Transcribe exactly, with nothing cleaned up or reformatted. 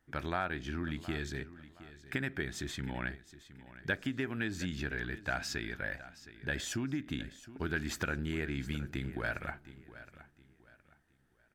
parlare, Gesù gli chiese: «Che ne pensi, Simone? Da chi devono esigere le tasse i re? Dai sudditi o dagli stranieri vinti in guerra?»